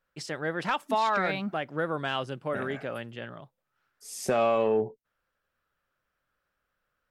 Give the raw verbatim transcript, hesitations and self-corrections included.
Decent rivers. How far String. are like river mouths in Puerto Rico in general? So